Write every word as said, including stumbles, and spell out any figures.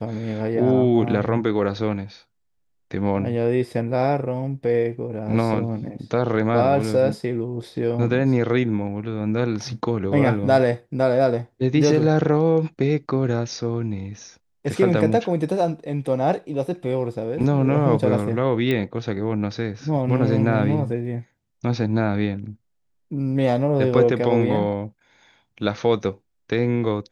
También allá, Uh, la ajá. rompe corazones. Timón. Allá dicen la rompe No, corazones. está re mal, boludo. Falsas No tenés ilusiones. ni ritmo, boludo. Andá al psicólogo o Venga, algo. dale, dale, dale. Le Dilo dice tú. la rompe corazones. Te Es que me falta encanta mucho. cómo intentas an- entonar y lo haces peor, ¿sabes? No, Me no lo hace hago mucha peor, lo gracia. hago bien, cosa que vos no haces. No, Vos no no, haces no, nada no, no lo bien. haces bien. No haces nada bien. Mira, no lo digo Después lo te que hago bien. pongo la foto. Tengo